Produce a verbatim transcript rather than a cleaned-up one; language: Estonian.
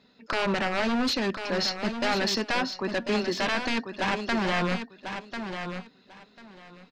kaamera valmis ja ütles, et peale seda, kui ta pildid ära teeb, läheb ta minema.